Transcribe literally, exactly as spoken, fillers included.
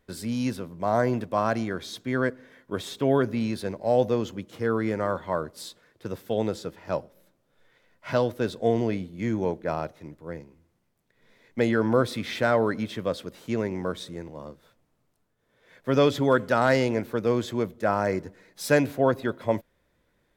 disease of mind, body, or spirit, restore these and all those we carry in our hearts to the fullness of health. Health as only you, O God, can bring. May your mercy shower each of us with healing mercy and love. For those who are dying and for those who have died, send forth your comfort.